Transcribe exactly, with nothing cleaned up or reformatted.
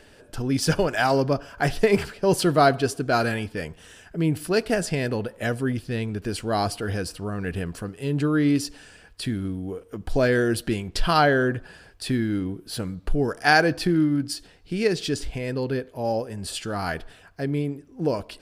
Tolisso and Alaba, I think he'll survive just about anything. I mean, Flick has handled everything that this roster has thrown at him, from injuries to players being tired to some poor attitudes. He has just handled it all in stride. I mean, look,